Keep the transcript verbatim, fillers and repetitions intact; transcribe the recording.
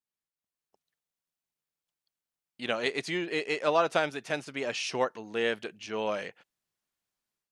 You know, it, it's it, it, a lot of times it tends to be a short-lived joy.